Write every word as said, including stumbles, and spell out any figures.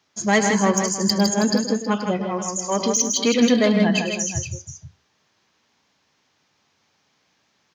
Das Weiße Haus, das interessanteste Fachwerkhaus des Ortes, steht unter Denkmalschutz.